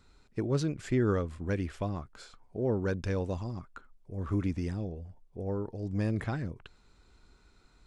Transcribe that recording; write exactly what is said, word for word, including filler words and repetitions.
It wasn't fear of Reddy Fox, or Redtail the Hawk, or Hooty the Owl, or Old Man Coyote.